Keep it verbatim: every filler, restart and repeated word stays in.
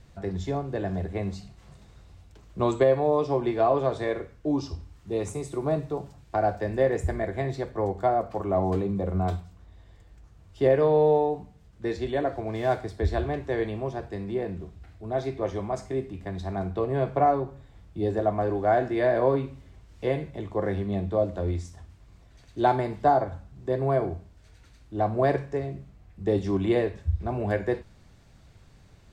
atención de la emergencia. Nos vemos obligados a hacer uso de este instrumento para atender esta emergencia provocada por la ola invernal. Quiero decirle a la comunidad que especialmente venimos atendiendo una situación más crítica en San Antonio de Prado y desde la madrugada del día de hoy en el corregimiento de Altavista. Lamentar de nuevo la muerte de Juliet, una mujer de